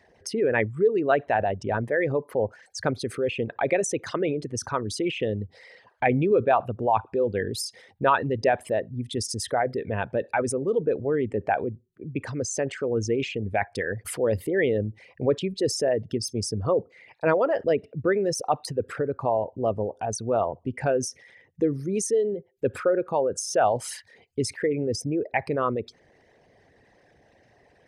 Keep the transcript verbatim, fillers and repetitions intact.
too. And I really like that idea. I'm very hopeful this comes to fruition. I got to say, coming into this conversation, I knew about the block builders, not in the depth that you've just described it, Matt, but I was a little bit worried that that would become a centralization vector for Ethereum. And what you've just said gives me some hope. And I want to like bring this up to the protocol level as well, because the reason the protocol itself is creating this new economic